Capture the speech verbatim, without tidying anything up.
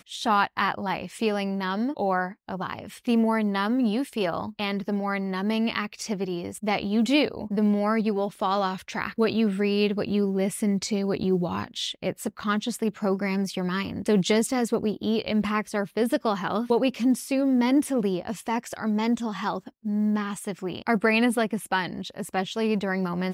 shot at life, feeling numb or alive. The more numb you feel and the more numbing activities that you do, the more you will fall off track. What you read, what you listen to, what you watch, it subconsciously programs your mind. So just as what we eat impacts our physical health, what we consume mentally affects our mental health massively. Our brain is like a sponge, especially during moments